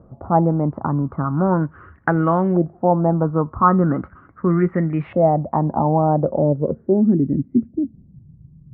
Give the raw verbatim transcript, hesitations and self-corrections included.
Parliament Anita Among, along with four members of Parliament who recently shared an award of four hundred sixty